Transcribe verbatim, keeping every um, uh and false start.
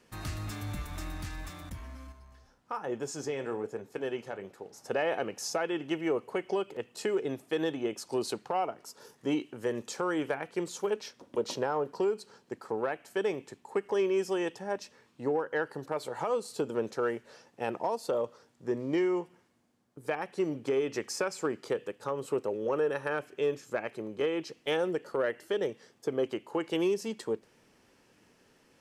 Hi, this is Andrew with Infinity Cutting Tools. Today I'm excited to give you a quick look at two Infinity exclusive products. The Venturi vacuum switch, which now includes the correct fitting to quickly and easily attach your air compressor hose to the Venturi, and also the new vacuum gauge accessory kit that comes with a one and a half inch vacuum gauge and the correct fitting to make it quick and easy to attach